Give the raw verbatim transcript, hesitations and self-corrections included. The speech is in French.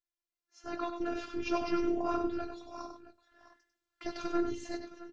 cinquante-neuf rue Georges Moreau de la Croix, quatre-vingt-dix-sept